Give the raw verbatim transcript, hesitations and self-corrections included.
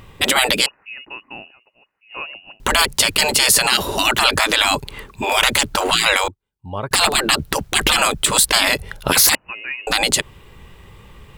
యజమానికి ఇప్పుడే check in చేసిన హోటల్ గదిలో మురికి తువ్వాళ్ళు మరకలబడ్డ దుప్పట్లను చూస్తే అసలు చెప్పి